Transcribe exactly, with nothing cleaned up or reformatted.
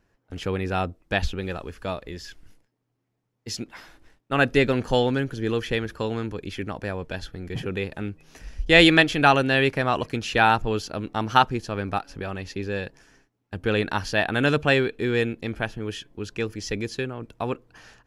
and showing he's our best winger that we've got is... It's not a dig on Coleman, because we love Seamus Coleman, but he should not be our best winger, should he? And yeah, you mentioned Alan there. He came out looking sharp. I was, I'm, I'm happy to have him back, to be honest. He's a, a brilliant asset. And another player who in, impressed me was was Gylfi Sigurdsson. I would, I would,